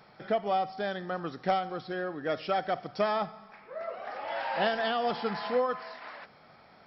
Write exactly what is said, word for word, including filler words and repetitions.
A couple outstanding members of Congress here. We got Shaka Fattah and Allison Swartz.